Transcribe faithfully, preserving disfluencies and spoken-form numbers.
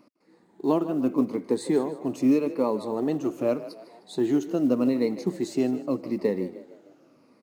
L'òrgan de contractació considera que els elements oferts s'ajusten de manera insuficient al criteri.